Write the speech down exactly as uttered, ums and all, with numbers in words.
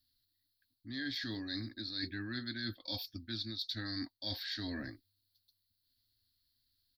Nearshoring is a derivative of the business term offshoring.